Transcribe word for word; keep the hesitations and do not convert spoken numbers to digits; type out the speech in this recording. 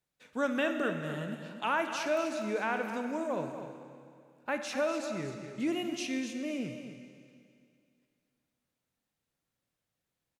Remember, men, I chose you out of the world. I chose you. You didn't choose me.